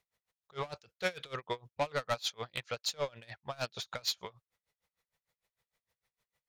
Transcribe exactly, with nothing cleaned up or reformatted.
Kui vaatad tööturgu, palgakasvu, inflatsiooni, majanduskasvu.